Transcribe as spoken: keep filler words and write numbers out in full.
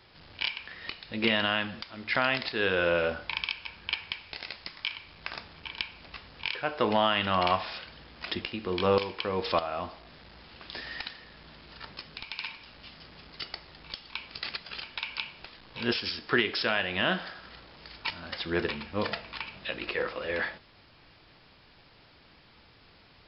Again, I'm I'm trying to cut the line off to keep a low profile. This is pretty exciting, huh? Uh, it's riveting. Oh, gotta be careful there.